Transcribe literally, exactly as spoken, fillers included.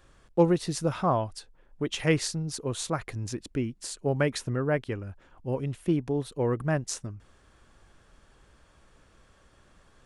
Or it is the heart, which hastens or slackens its beats, or makes them irregular, or enfeebles or augments them.